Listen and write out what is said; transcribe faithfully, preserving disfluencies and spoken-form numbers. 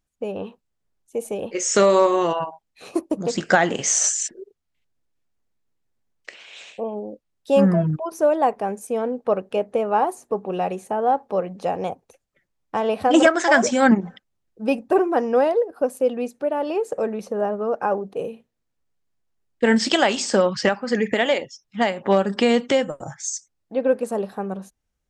Sí, sí, sí. Eso, musicales. Eh, ¿quién Mm, compuso la canción ¿Por qué te vas? Popularizada por Janet? ¿Le ¿Alejandro llamo esa Sanz, canción? Víctor Manuel, José Luis Perales o Luis Eduardo Aute? Pero no sé quién la hizo. ¿Será José Luis Perales? Es la de ¿Por qué te vas? Yo creo que es Alejandro Sanz.